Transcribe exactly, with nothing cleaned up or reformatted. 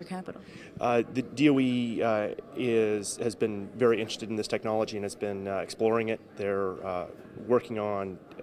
Capital? Uh, the D O E uh, is has been very interested in this technology and has been uh, exploring it. They're uh, working on